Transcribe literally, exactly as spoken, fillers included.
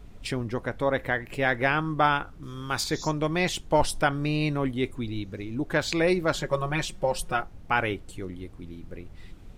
c'è un giocatore che ha gamba, ma secondo me sposta meno gli equilibri. Lucas Leiva secondo me sposta parecchio gli equilibri.